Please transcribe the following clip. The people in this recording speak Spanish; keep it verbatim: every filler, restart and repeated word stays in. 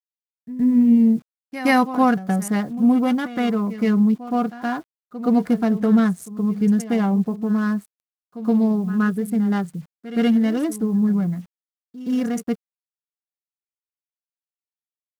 Mm, quedó corta, o sea, muy buena, pero quedó muy corta, como que faltó más, como que uno esperaba un poco más, como más desenlace, pero en general estuvo muy buena. Y respecto